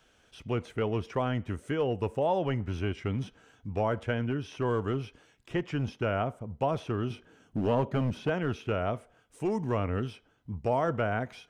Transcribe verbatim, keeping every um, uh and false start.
Splitsville is trying to fill the following positions: bartenders, servers, kitchen staff, bussers, welcome center staff, food runners, barbacks,